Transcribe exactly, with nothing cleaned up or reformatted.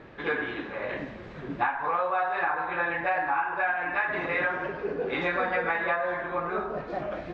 சொல்லி இருக்கிறேன். நான் குறவு பார்த்து அதுக்கிடல் என்றால் நான் தான் என்றால் நேரம் என்னை கொஞ்சம் மரியாதை விட்டுக்கொண்டு